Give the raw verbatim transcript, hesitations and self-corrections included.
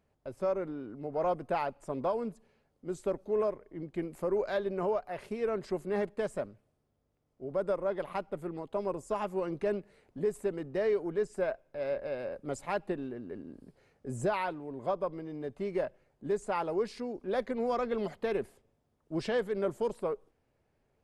اثار المباراه بتاعه صن داونز. مستر كولر يمكن فاروق قال ان هو اخيرا شفناه ابتسم، وبدا الراجل حتى في المؤتمر الصحفي وان كان لسه متضايق ولسه مسحات الزعل والغضب من النتيجه لسه على وشه، لكن هو راجل محترف وشايف ان الفرصه